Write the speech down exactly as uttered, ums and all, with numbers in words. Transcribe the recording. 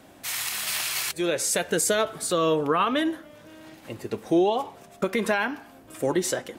Do let's set this up. So ramen into the pool. Cooking time, forty seconds.